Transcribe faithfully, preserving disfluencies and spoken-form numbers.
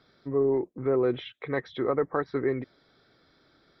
Village connects to other parts of India.